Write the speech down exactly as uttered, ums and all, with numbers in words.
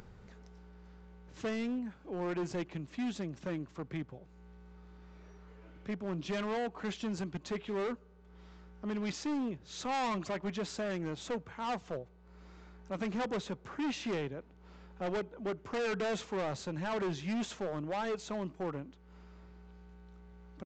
thing, or it is a confusing thing for people. People in general, Christians in particular. I mean, we sing songs like we just sang that's so powerful. And I think help us appreciate it, uh, what, what prayer does for us and how it is useful and why it's so important.